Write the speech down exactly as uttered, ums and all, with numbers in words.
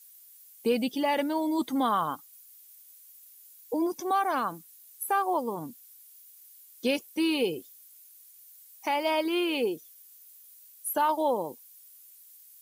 Dediklərimi unutma. Unutmaram. Sağ olun. Getdik. Hələlik. Sağ ol.